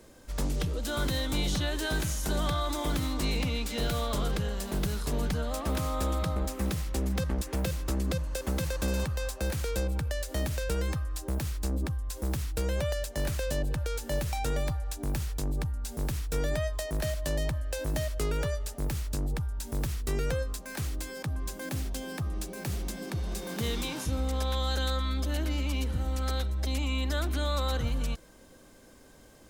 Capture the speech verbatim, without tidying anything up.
جدا نمیشه دستامون دیگه آره به خدا. نمیذارم بری حقی نداری.